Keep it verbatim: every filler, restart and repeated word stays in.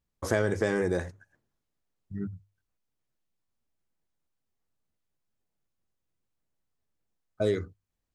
فاهم انا فاهم انا ده. مم. ايوه